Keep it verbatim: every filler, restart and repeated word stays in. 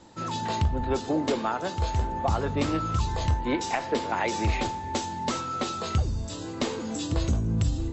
Moeten we punten maken voor alle dingen die eerste drei wischen.